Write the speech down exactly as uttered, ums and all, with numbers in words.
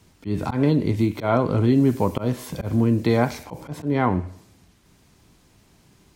Bydd angen iddi gael yr un wybodaeth er mwyn deall popeth yn iawn.